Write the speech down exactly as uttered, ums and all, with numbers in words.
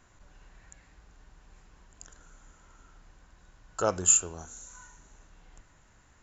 кадышева